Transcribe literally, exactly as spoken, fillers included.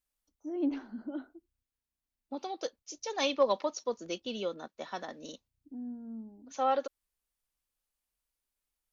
きついな。もともとちっちゃなイボがポツポツできるようになって肌にうん。触ると